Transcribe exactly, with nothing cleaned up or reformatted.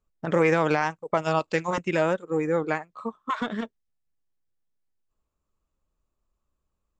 Ruido blanco. Cuando no tengo ventilador, ruido blanco.